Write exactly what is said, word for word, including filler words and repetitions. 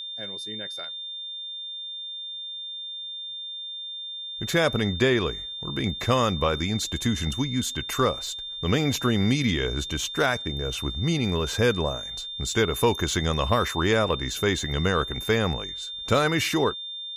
and we'll see you next time. It's happening daily. We're being conned by the institutions we used to trust. The mainstream media is distracting us with meaningless headlines instead of focusing on the harsh realities facing American families. Time is short.